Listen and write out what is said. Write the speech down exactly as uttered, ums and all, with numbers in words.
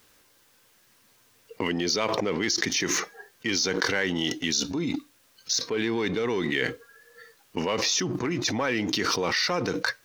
Внезапно выскочив из-за крайней избы с полевой дороги, во всю прыть маленьких лошадок